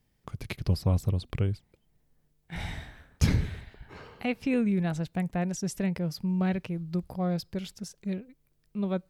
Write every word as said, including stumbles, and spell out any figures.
kad iki kitos vasaros praeis. I feel you, nes aš penktadienį susitrenkiau smarkiai du kojos pirštus ir, nu, vat,